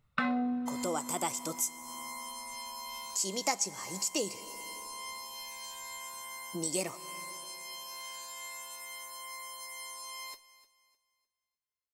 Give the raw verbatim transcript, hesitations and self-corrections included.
ことはただ一つ。君たちは生きている。逃げろ。